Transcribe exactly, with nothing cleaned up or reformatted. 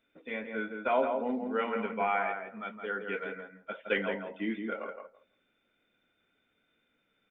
stances, cells won't grow and divide unless they're given a signal to do so.